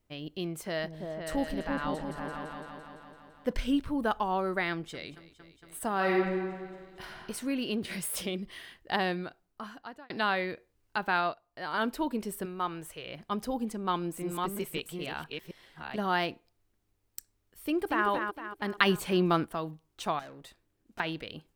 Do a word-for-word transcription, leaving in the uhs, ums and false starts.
into yeah. talking about the people that are around you. So it's really interesting. Um, I, I don't know about, I'm talking to some mums here. I'm talking to mums in specific here. Like, think about, think about an eighteen month old child, baby,